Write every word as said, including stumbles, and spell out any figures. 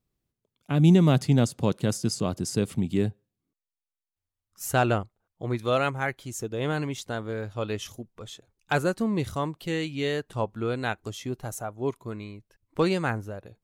امین متین از پادکست ساعت صفر میگه سلام، امیدوارم هر کی صدای منو میشنوه حالش خوب باشه. ازتون میخوام که یه تابلو نقاشی رو تصور کنید با یه منظره.